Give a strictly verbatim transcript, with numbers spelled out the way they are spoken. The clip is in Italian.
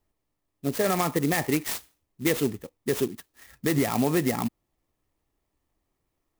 Non sei un amante di Matrix? Via subito, via subito. Vediamo, vediamo.